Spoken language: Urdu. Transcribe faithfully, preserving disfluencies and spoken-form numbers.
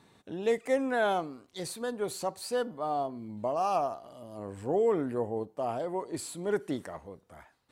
لیکن اس میں جو سب سے بڑا رول جو ہوتا ہے وہ اسمرتی کا ہوتا ہے.